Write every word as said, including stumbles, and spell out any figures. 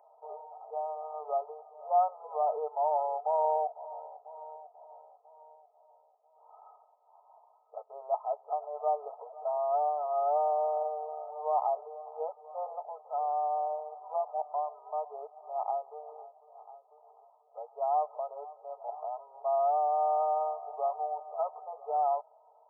وليا وإماما وبالحسن والحسين وعلي بن الحسين ومحمد بن علي وجعفر بن محمد وموسى بن جعفر